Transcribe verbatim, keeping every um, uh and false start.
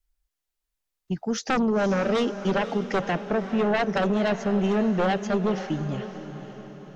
Ikusten duan horri irakurketa propio bat gaineratzen dion behatzaile fina.